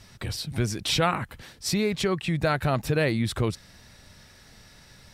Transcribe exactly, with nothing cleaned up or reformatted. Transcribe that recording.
Visit Choq, C H O Q dot com today. Use code